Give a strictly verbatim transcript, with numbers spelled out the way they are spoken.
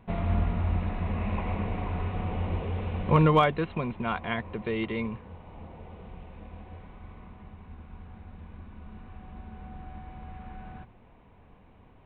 I wonder why this one's not activating.